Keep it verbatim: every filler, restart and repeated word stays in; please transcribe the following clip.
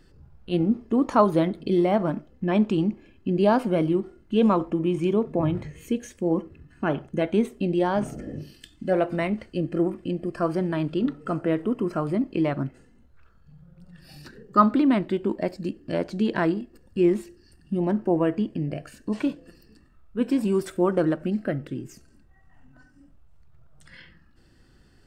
In two thousand eleven nineteen, India's value came out to be zero point six four five. That is, India's development improved in two thousand nineteen compared to two thousand eleven. Complementary to H D I is Human Poverty Index, okay, which is used for developing countries.